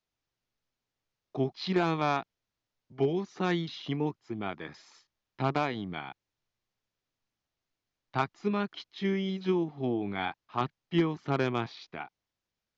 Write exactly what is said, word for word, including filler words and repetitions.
こちらは防災下妻です。ただいま竜巻注意情報が発表されました。